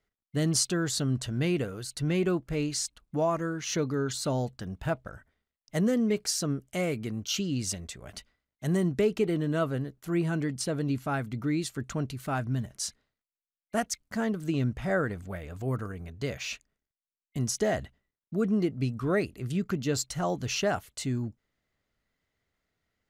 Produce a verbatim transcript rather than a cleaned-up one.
Then stir some tomatoes, tomato paste, water, sugar, salt, and pepper. And then mix some egg and cheese into it. And then bake it in an oven at three hundred seventy-five degrees for twenty-five minutes. That's kind of the imperative way of ordering a dish. Instead, wouldn't it be great if you could just tell the chef to